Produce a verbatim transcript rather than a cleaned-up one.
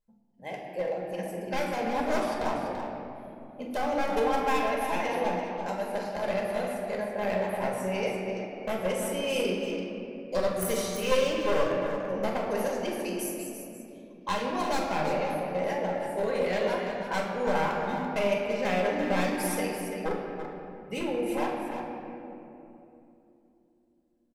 né? Porque ela tinha sido casada e não gostava. Então ela deu uma tarefa a ela. Dava essas tarefas que era para ela fazer, para ver se ela desistia e ia embora. Então dava coisas difíceis. Aí uma da tarefa dela foi ela aguar um pé que já era um galho seco de uva.